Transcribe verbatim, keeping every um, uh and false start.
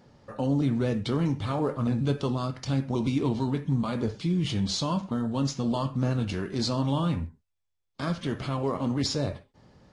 only read during power on and that the lock type will be overwritten by the Fusion software once the lock manager is online. After power on reset,